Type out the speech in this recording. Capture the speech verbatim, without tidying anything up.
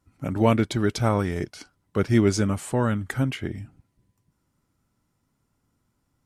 and wanted to retaliate, but he was in a foreign country.